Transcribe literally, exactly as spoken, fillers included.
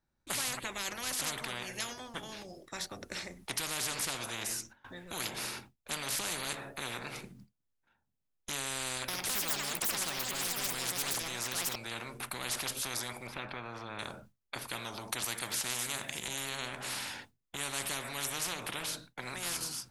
Vai acabar, não é só uma Ok. vida, é um mundo. Faz conta. E toda a gente sabe disso. Ui, eu não sei, é. é, é, possivelmente passava mais, mais dois dias a esconder-me, porque eu acho que as pessoas iam começar todas a, a ficar malucas da cabecinha e eh, ia dar cabo umas das outras. Eu não- Mesmo.